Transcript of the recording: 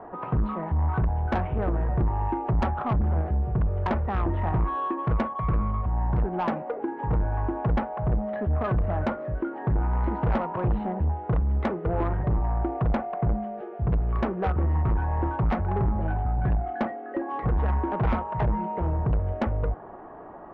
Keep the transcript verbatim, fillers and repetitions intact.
a teacher, a healer, a comfort, a soundtrack to life, to protest, to celebration, to war, to loving and losing, to just about everything.